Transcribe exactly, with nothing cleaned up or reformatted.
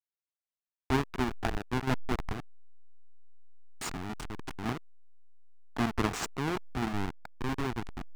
contrastó en el